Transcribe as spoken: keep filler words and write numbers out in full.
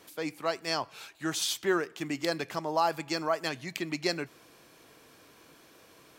faith right now, your spirit can begin to come alive again right now. You can begin to